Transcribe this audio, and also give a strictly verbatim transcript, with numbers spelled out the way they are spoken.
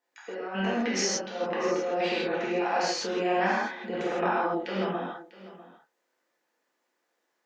Esto es la geografía asturiana de forma autónoma.